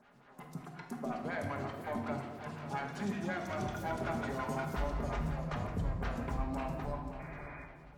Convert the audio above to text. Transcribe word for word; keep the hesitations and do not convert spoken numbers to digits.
Bad motherfucker, I T that motherfucker, yo, motherfucker, motherfucker, motherfucker.